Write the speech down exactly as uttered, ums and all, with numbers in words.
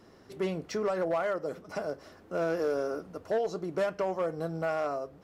Being too light a wire, the the, uh, the poles would be bent over, and then uh,